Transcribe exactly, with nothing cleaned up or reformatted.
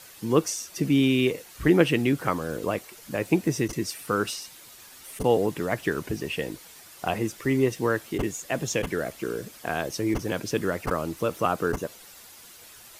looks to be pretty much a newcomer. Like, I think this is his first full director position. Uh, his previous work is episode director. Uh, so he was an episode director on Flip Flappers,